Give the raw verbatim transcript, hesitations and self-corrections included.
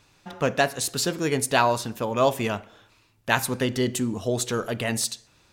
but that's specifically against Dallas and Philadelphia. That's what they did to holster against